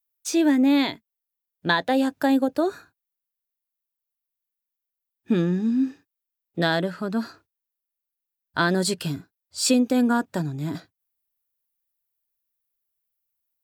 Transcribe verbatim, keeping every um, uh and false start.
ちはね、また厄介事？ふーん、なるほど。あの事件、進展があったのね。